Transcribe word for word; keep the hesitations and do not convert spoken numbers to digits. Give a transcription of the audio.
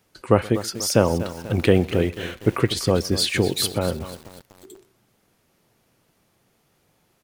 Graphics, sound, and gameplay were criticized this short span.